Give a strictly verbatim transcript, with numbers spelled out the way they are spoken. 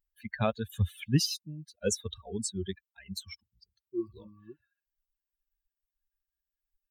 Zertifikate verpflichtend als vertrauenswürdig einzustufen sind. Mhm. So.